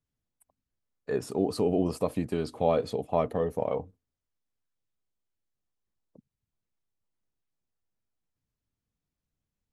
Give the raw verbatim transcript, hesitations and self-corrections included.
it's all sort of all the stuff you do is quite sort of high profile.